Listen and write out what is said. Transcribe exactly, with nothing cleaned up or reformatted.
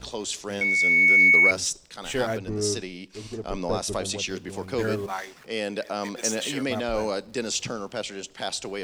close friends, and then the rest kind of sure, happened in the city um, the last five, six years before COVID. And um, and you may know uh, Dennis Turner, Pastor, just passed away